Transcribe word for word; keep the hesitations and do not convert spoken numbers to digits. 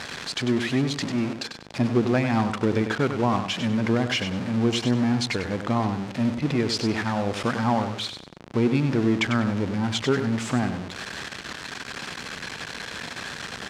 still refused to eat, and would lay out where they could watch in the direction in which their master had gone, and piteously howl for hours, waiting the return of the master and friend.